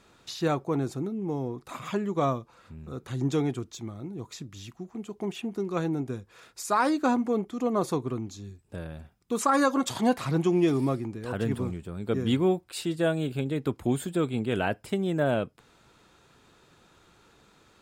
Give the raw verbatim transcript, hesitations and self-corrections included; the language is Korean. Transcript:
시아권에서는 뭐 다 한류가 음. 어, 다 인정해줬지만 역시 미국은 조금 힘든가 했는데 싸이가 한번 뚫어놔서 그런지 네. 또 싸이하고는 전혀 다른 종류의 음악인데요. 다른 종류죠. 그러니까 예. 미국 시장이 굉장히 또 보수적인 게 라틴이나